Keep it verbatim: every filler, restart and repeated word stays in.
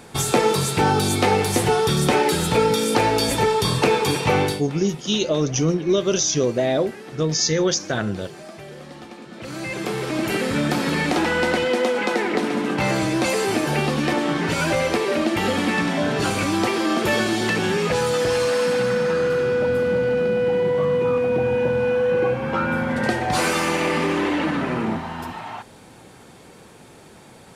Publiqui al juny la versió deu del seu estàndard.